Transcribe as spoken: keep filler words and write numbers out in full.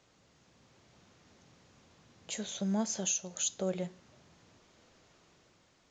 че с ума сошел что ли